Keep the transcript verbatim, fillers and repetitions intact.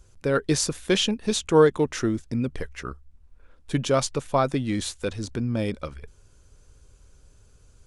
There is sufficient historical truth in the picture to justify the use that has been made of it.